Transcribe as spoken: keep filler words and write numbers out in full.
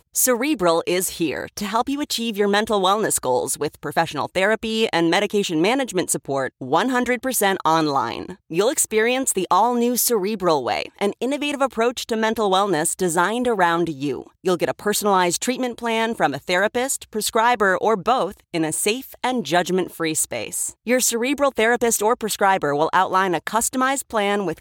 Cerebral is here to help you achieve your mental wellness goals with professional therapy and medication management support one hundred percent online. You'll experience the all-new Cerebral Way, an innovative approach to mental wellness designed around you. You'll get a personalized treatment plan from a therapist, prescriber, or both in a safe and judgment-free space. Your Cerebral therapist or prescriber will outline a customized plan with